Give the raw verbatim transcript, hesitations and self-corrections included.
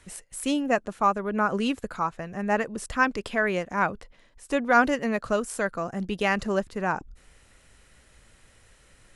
seeing that the father would not leave the coffin and that it was time to carry it out, stood round it in a close circle and began to lift it up.